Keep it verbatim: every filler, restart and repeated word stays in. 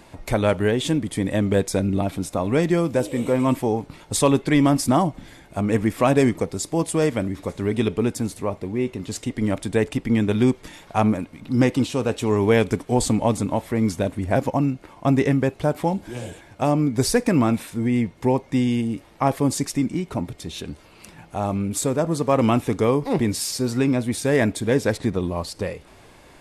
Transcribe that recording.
collaboration between M BETS and Life and Style Radio. That's been going on for a solid three months now. Um, every Friday we've got the Sports Wave, and we've got the regular bulletins throughout the week, and just keeping you up to date, keeping you in the loop, um, and making sure that you're aware of the awesome odds and offerings that we have on, on the M BET platform. Yeah. Um, the second month we brought the iPhone sixteen e competition. Um, so that was about a month ago, mm. been sizzling, as we say, and today's actually the last day.